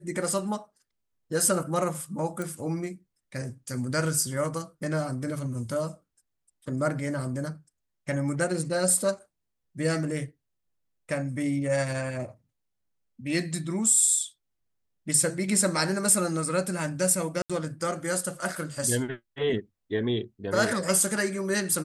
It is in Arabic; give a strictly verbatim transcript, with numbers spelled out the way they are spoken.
دي كده صدمة. يس أنا في مرة في موقف، أمي كانت مدرس رياضة هنا عندنا في المنطقة، في المرج هنا عندنا. كان المدرس ده يا اسطى بيعمل إيه؟ كان بي آه، بيدي دروس، بيس- بيجي يسمع لنا مثلا نظريات الهندسة وجدول الضرب يا اسطى في آخر الحصة. جميل جميل في آخر جميل. الحصة كده يجي يوم إيه